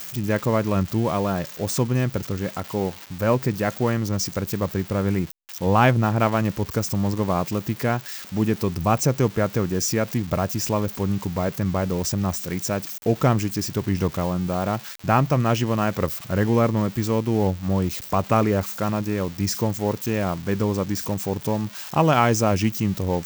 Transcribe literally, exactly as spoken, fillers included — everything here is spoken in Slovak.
ďakovať len tu, ale aj osobne, pretože ako veľké ďakujem sme si pre teba pripravili live nahrávanie podcastu Mozgová atletika. Bude to dvadsiateho piateho desiateho v Bratislave v podniku Bite and Bite do osemnásť tridsať. Okamžite si to píš do kalendára. Dám tam naživo najprv regulárnu epizódu o mojich patáliách v Kanade, o diskomforte a bedou za diskomfortom, ale aj za žitím toho